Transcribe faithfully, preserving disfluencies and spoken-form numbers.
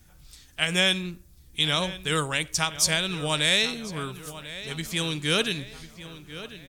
And then, you know, they were ranked top ten in one A, were maybe feeling good, and